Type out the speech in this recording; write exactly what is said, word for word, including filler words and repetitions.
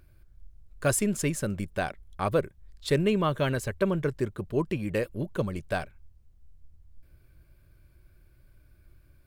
கசின்ஸை சந்தித்தார், அவர் சென்னை மாகாண சட்டமன்றத்திற்கு போட்டியிட ஊக்கமளித்தார்.